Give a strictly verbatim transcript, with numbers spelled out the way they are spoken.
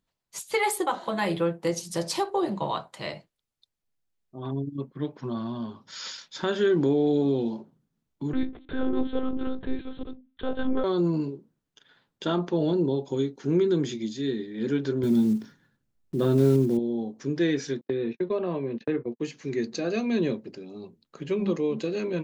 스트레스 받거나 이럴 때 진짜 최고인 것 같아. 아, 그렇구나. 사실 뭐, 우리 대한민국 사람들한테 있어서 짜장면, 짬뽕은 뭐 거의 국민 음식이지. 예를 들면은 나는 뭐 군대에 있을 때 휴가 나오면 제일 먹고 싶은 게 짜장면이었거든. 그 정도로 짜장면